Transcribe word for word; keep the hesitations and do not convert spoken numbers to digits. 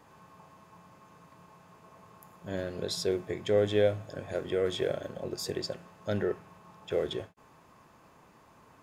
And let's say we pick Georgia, and we have Georgia and all the cities under Georgia.